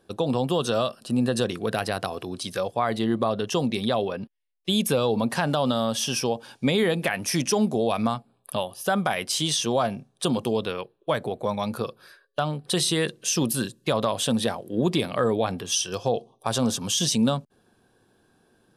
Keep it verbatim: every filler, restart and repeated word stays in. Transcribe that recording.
共同作者，今天在这里为大家导读几则《华尔街日报》的重点要闻。第一则我们看到呢是说，没人敢去中国玩吗？哦，三百七十万这么多的外国观光客，当这些数字掉到剩下 五点二万的时候，发生了什么事情呢？